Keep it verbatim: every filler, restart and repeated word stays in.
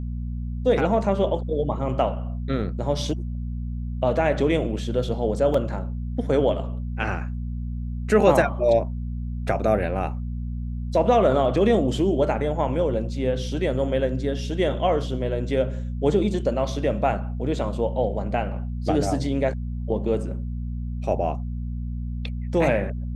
对，然后他说 OK，我马上到。嗯然后十呃大概九点五十的时候，我再问他，不回我了啊，之后再啊，说找不到人了。找不到人了。九点五十五我打电话没有人接，十点钟没人接，十点二十没人接，我就一直等到十点半，我就想说哦完蛋了，这个完蛋了，司机应该是我鸽子。好吧？哎，对，